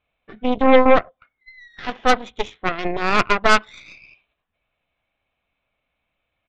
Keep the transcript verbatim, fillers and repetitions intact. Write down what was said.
wie du halt vorsichtig sein, ne? Aber